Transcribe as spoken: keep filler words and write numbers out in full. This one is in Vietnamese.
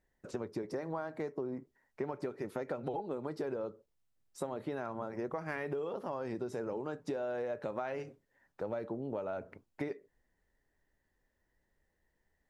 Chơi mặt trượt chán quá, cái tôi cái mặt trượt thì phải cần bốn người mới chơi được. Xong rồi khi nào mà chỉ có hai đứa thôi thì tôi sẽ rủ nó chơi cờ vây. Cờ vây cũng gọi là cái